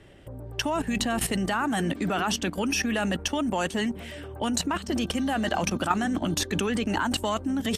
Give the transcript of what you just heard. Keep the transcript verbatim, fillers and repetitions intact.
Torhüter Finn Dahmen überraschte Grundschüler mit Turnbeuteln und machte die Kinder mit Autogrammen und geduldigen Antworten richtig